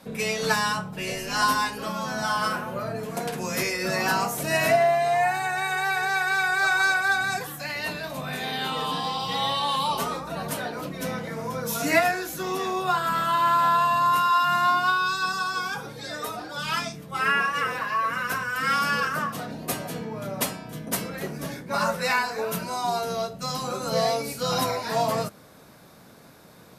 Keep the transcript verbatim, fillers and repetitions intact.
Que la pega no da, puede hacer el huevo. Si en su barrio no hay paz, más de algún modo todos somos.